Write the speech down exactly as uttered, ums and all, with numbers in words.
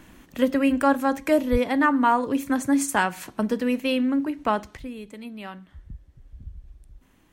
Rydw i'n gorfod gyrru yn aml wythnos nesaf, ond dydw i ddim yn gwybod pryd yn union.